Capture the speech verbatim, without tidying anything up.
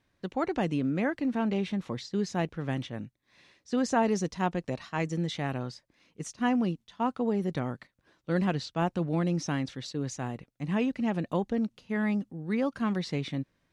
Supported by the American Foundation for Suicide Prevention. Suicide is a topic that hides in the shadows. It's time we talk away the dark, learn how to spot the warning signs for suicide, and how you can have an open, caring, real conversation